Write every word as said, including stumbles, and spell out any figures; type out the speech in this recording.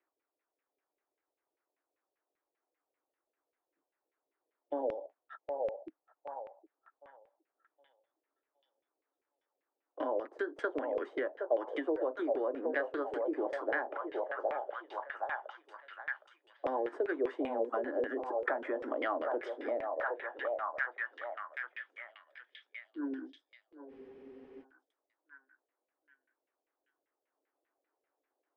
哦哦哦哦，这这种游戏，哦，我听说过帝国，你应该说的是帝国时代吧？哦，这个游戏我们感觉怎么样的？这体验？嗯嗯。